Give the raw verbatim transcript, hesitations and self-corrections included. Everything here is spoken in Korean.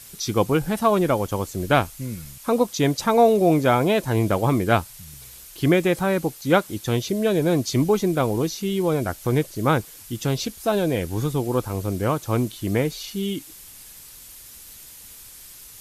직업을 회사원이라고 적었습니다. 음. 한국 지엠 창원공장에 다닌다고 합니다. 음. 김해대 사회복지학 이천십 년에는 진보신당으로 시의원에 낙선했지만 이천십사 년에 무소속으로 당선되어 전 김해 시